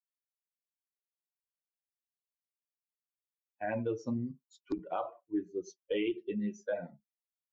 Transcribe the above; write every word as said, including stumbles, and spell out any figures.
Henderson stood up with the spade in his hand.